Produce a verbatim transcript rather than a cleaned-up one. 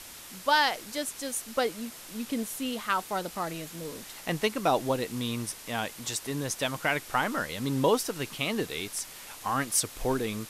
But just, just, but you, you can see how far the party has moved. And think about what it means uh, just in this Democratic primary. I mean, most of the candidates aren't supporting